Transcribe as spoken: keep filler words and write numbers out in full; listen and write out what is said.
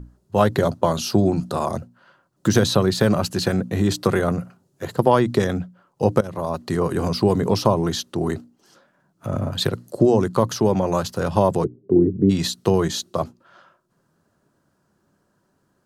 vaikeampaan suuntaan. Kyseessä oli sen asti sen historian ehkä vaikein operaatio, johon Suomi osallistui. Siellä kuoli kaksi suomalaista ja haavoittui viisitoista.